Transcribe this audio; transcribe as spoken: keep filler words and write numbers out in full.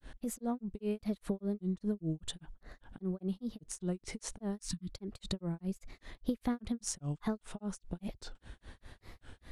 His long beard had fallen into the water, and when he had slaked his thirst and attempted to rise, he found himself held fast by it.